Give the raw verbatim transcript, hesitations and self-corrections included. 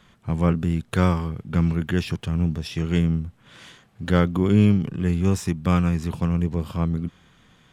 אבל בעיקר גם ריגש אותנו בשירים. געגועים ליוסי בנאי, זיכרונו לברכה,